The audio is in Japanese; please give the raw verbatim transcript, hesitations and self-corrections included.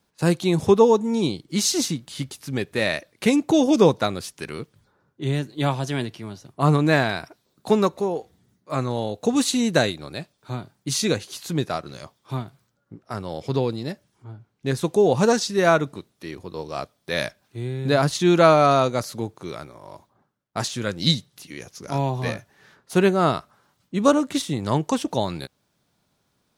最近歩道に石引き詰めて健康歩道ってあの知ってる？えー、いや初めて聞きました。あのね、こんなこうあの拳大のね、はい、石が引き詰めてあるのよ、はい、あの歩道にね、はい、でそこを裸足で歩くっていう歩道があって、で足裏がすごくあの足裏にいいっていうやつがあって、あ、はい、それが茨城市に何か所かあんねん。